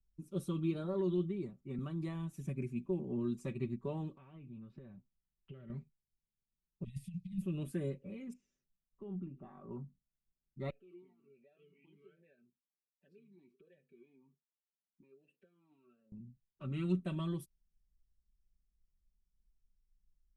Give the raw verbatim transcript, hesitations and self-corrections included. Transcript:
o se olvidará los dos días y el man ya se sacrificó o sacrificó a alguien, o sea, Claro. por eso pienso, no sé, es complicado. Ya quería agregar, porque mira, a mí las historias que veo, me gustan, a mí me gustan más los